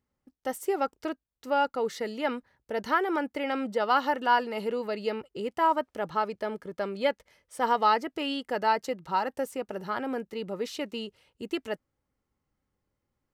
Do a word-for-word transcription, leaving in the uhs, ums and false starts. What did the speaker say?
तस्य वक्तृत्वकौशल्यं प्रधानमन्त्रिणं जवाहरलाल् नेहरू-वर्यम् एतावत् प्रभावितं कृतं यत् सः वाजपेयी कदाचित् भारतस्य प्रधानमन्त्री भविष्यति इति प्रत्याशाम् अकरोत्।